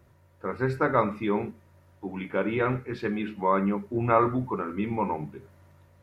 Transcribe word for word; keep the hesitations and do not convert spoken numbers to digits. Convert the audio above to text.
Tras esta canción, publicarían ese mismo año un álbum con el mismo nombre.